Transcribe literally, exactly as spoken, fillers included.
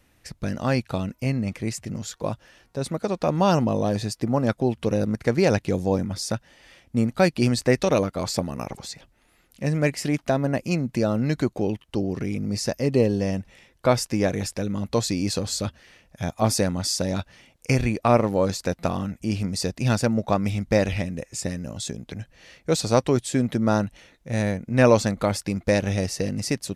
päin aikaan ennen kristinuskoa. Tai jos me katsotaan maailmanlaajuisesti monia kulttuureja, mitkä vieläkin on voimassa, niin kaikki ihmiset ei todellakaan ole samanarvoisia. Esimerkiksi riittää mennä Intiaan nykykulttuuriin, missä edelleen kastijärjestelmä on tosi isossa asemassa ja eriarvoistetaan ihmiset ihan sen mukaan, mihin perheeseen ne on syntynyt. Jos sä satuit syntymään nelosen kastin perheeseen, niin sit